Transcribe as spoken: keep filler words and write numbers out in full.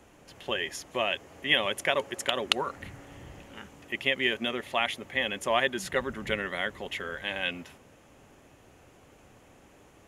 place, but you know, it's got to it's got to work. It can't be another flash in the pan. And so I had discovered regenerative agriculture, and